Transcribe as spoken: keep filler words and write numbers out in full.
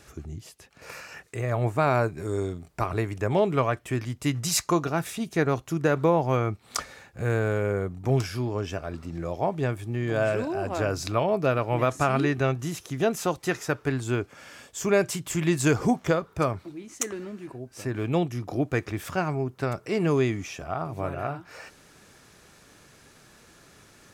saxophonistes. Et on va euh, parler évidemment de leur actualité discographique. Alors tout d'abord, euh, euh, bonjour Géraldine Laurent, bienvenue à, à Jazzland. Alors on Merci. va parler d'un disque qui vient de sortir qui s'appelle The... sous l'intitulé The Hookup. Oui, c'est le nom du groupe. C'est le nom du groupe avec les frères Moutin et Noé Huchard, voilà. voilà.